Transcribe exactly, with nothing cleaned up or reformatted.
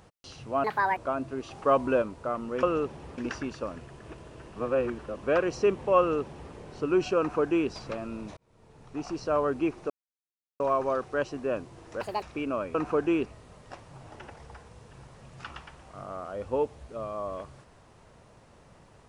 one country's problem come rainy season. Very, very simple solution for this, and this is our gift to our president, President Pinoy. For this, uh, I hope uh,